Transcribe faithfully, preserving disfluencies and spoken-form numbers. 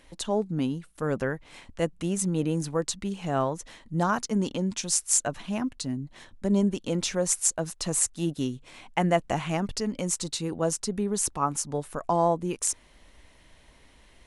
told me, further, that these meetings were to be held not in the interests of Hampton, but in the interests of Tuskegee, and that the Hampton Institute was to be responsible for all the expenses.